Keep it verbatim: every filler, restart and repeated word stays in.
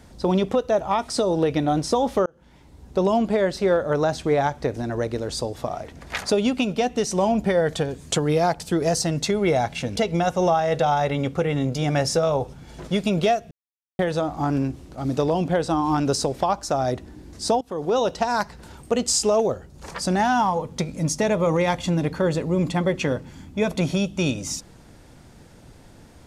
So when you put that oxo ligand on sulfur, the lone pairs here are less reactive than a regular sulfide. So you can get this lone pair to, to react through S N two reaction. Take methyl iodide and you put it in D M S O. You can get pairs on, on I mean, the lone pairs on, on the sulfoxide. Sulfur will attack, but it's slower. So now, to, instead of a reaction that occurs at room temperature, you have to heat these.